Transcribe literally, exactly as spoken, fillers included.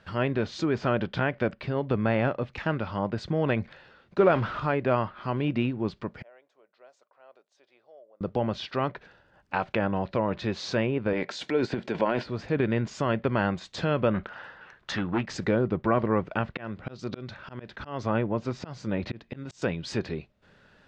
behind a suicide attack that killed the mayor of Kandahar this morning. Ghulam Haidar Hamidi was preparing to address a crowded city hall when the bomber struck. Afghan authorities say the explosive device was hidden inside the man's turban. Two weeks ago, the brother of Afghan President Hamid Karzai was assassinated in the same city.